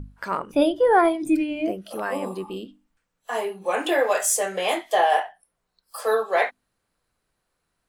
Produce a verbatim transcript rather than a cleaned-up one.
com. Thank you, IMDb. Thank you, IMDb. Oh. I wonder what Samantha correct